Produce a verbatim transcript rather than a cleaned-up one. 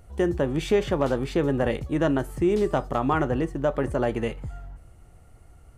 ಅತ್ಯಂತ ವಿಶೇಷವಾದ ವಿಷಯವೆಂದರೆ ಇದನ್ನು ಸೀಮಿತ ಪ್ರಮಾಣದಲ್ಲಿ ಸಿದ್ಧಪಡಿಸಲಾಗಿದೆ.